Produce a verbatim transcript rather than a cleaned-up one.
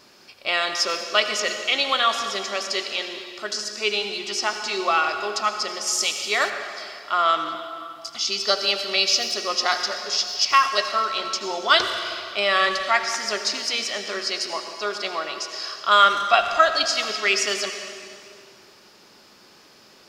And so, like I said, if anyone else is interested in participating, you just have to uh, go talk to Missus Saint Pierre. Um, she's got the information, so go chat, to, chat with her in two oh one. And practices are Tuesdays and Thursdays, Thursday mornings. Um, but partly to do with racism,